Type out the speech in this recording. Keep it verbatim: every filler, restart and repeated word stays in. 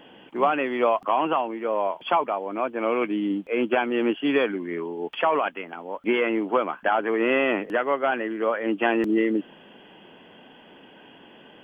သူကနေပြီးတော့ခေါင်းဆောင်ပြီးတော့ရှောက်တာပေါ့နော်ကျွန်တော်တို့ဒီအိမ်ချမ်းမြေမရှိတဲ့လူတွေကိုရှောက်လာတင်တာပေါ့ K N U ဖွဲ့မှာဒါဆိုရင်ရပ်ကွက်ကနေပြီးတော့အိမ်ချမ်းမြေ